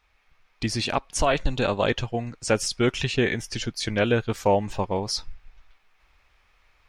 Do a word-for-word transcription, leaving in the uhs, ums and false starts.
Die sich abzeichnende Erweiterung setzt wirkliche institutionelle Reformen voraus.